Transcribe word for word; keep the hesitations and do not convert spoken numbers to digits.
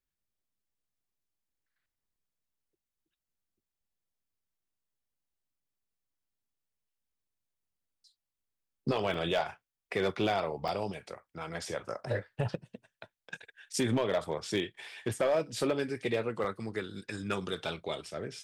No, bueno, ya. Quedó claro. Barómetro. No, no es cierto. Sismógrafo, sí. Estaba, solamente quería recordar como que el, el nombre tal cual, ¿sabes?